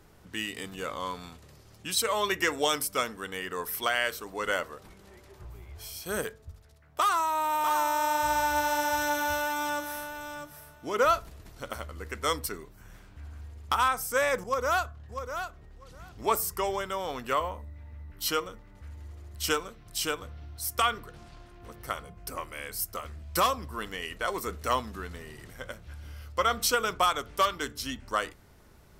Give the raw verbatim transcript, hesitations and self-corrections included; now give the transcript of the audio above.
be in your, um, you should only get one stun grenade or flash or whatever. Shit. Five. What up? Look at them two. I said, what up? What up? What up? What's going on, y'all? Chilling, chilling, chilling. Stun grenade. What kind of dumbass stun? Dumb grenade. That was a dumb grenade. But I'm chilling by the Thunder Jeep right